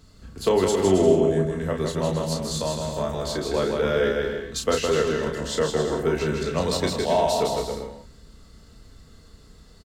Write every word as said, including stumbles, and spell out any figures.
It's always cool when you, when you have those moments in the song and finally see the light of day, especially after going through several revisions and almost gets lost of them.